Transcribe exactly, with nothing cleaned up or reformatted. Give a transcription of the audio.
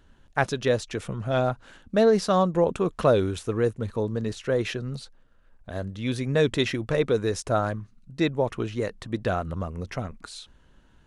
At a gesture from her, Melisande brought to a close the rhythmical ministrations, and, using no tissue paper this time, did what was yet to be done among the trunks.